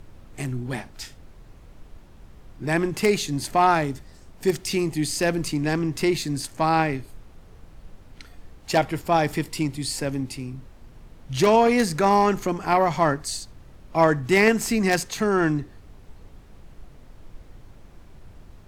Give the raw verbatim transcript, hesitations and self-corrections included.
and wept. Lamentations five, fifteen through seventeen. Lamentations five. Chapter five, fifteen through seventeen. Joy is gone from our hearts. Our dancing has turned